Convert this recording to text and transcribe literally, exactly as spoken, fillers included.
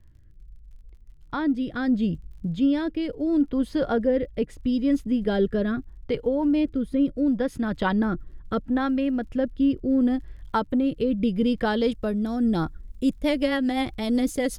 हांजी हांजी जि'यां के हून तुस अगर एक्सपीरियंस दी गल्ल करां ते ओह् में तुसें हून दस्सना चाह्न्नां अपना में मतलब कि हून अपने एह् डिग्री कालेज पढ़ना होन्नां इत्थै गै में ऐन्नऐस्सऐस्स